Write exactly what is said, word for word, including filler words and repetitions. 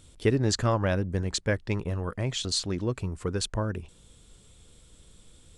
Kit and his comrade had been expecting and were anxiously looking for this party.